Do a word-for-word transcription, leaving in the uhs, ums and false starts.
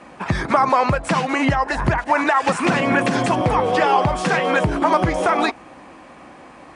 My mama told me all this back when I was nameless. So fuck y'all, I'm shameless. I'ma be something.